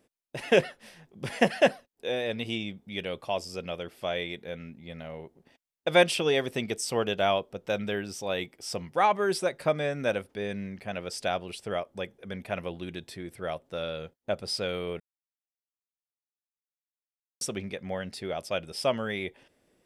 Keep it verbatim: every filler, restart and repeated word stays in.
And he, you know, causes another fight, and, you know, eventually everything gets sorted out, but then there's, like, some robbers that come in that have been kind of established throughout, like, have been kind of alluded to throughout the episode. So we can get more into outside of the summary.